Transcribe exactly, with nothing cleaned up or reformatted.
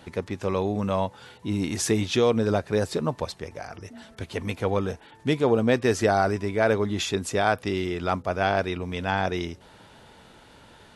Il capitolo uno, i, i sei giorni della creazione, non può spiegarli, perché mica vuole, mica vuole mettersi a litigare con gli scienziati, lampadari, luminari.